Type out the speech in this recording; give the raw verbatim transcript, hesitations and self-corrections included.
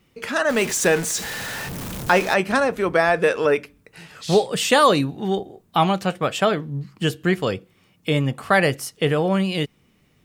It kind of makes sense. I, I kind of feel bad that, like... Well, Shelley, well, I'm going to touch about Shelley just briefly. In the credits, it only is